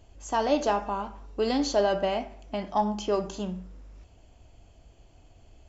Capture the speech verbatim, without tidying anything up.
Salleh Japar William Shellabear and Ong Tjoe Kim